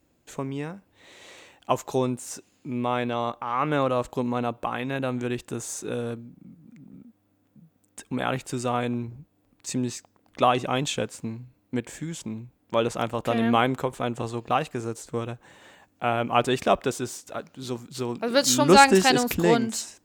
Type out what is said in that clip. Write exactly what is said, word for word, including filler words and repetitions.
von mir. Aufgrund meiner Arme oder aufgrund meiner Beine, dann würde ich das, äh, um ehrlich zu sein, ziemlich gleich einschätzen mit Füßen, weil das einfach dann okay. in meinem Kopf einfach so gleichgesetzt wurde. Ähm, also ich glaube, das ist so, so also würdest schon lustig sagen, Trennungsgrund. Es klingt.